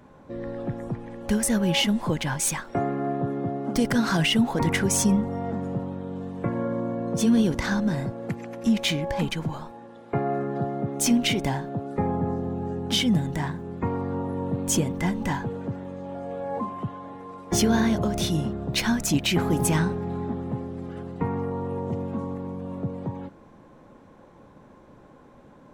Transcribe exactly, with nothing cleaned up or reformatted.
都在为生活着想，对更好生活的初心。因为有他们一直陪着我，精致的、智能的、简单的 U I O T 超级智慧家。